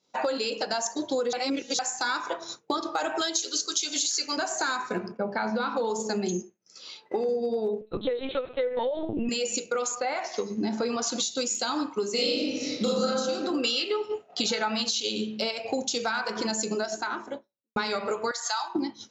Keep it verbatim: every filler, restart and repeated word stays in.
a colheita das culturas, tanto para a safra quanto para o plantio dos cultivos de segunda safra, que é o caso do arroz também. O, o que a gente observou nesse processo, né, foi uma substituição, inclusive, do plantio do milho, que geralmente é cultivado aqui na segunda safra, maior proporção, né,